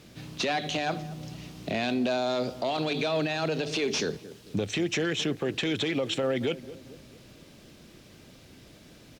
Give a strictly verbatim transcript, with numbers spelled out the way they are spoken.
Jack Kemp, and uh, on we go now to the future. The future, Super Tuesday, looks very good.